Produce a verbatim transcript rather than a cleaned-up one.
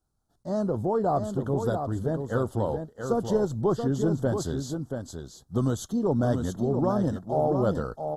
and avoid obstacles and avoid that prevent airflow, prevent airflow, such as bushes, such as and, fences. bushes and fences. The mosquito magnet the mosquito will run in all run weather, in all